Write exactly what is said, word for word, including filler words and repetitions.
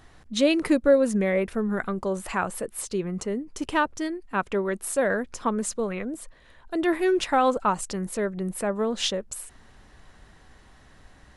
Jane Cooper was married from her uncle's house at Steventon to Captain, afterwards Sir, Thomas Williams, under whom Charles Austin served in several ships.